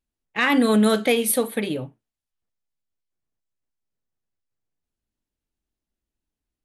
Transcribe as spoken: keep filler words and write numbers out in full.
Ah, no, no te hizo frío.